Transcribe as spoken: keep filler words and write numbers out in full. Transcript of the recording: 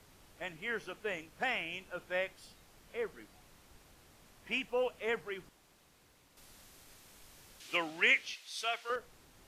And here's the thing, pain affects everyone. People everywhere. The rich suffer,